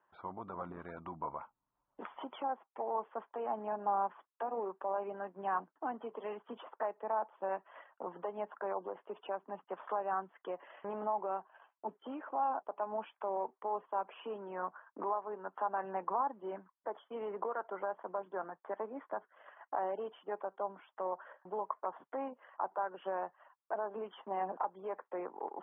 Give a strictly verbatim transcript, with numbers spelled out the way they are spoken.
Свобода, Валерия Дубова. Сейчас по состоянию на вторую половину дня антитеррористическая операция в Донецкой области, в частности в Славянске, немного утихла, потому что по сообщению главы Национальной гвардии почти весь город уже освобожден от террористов. Речь идет о том, что блокпосты, а также различные объекты в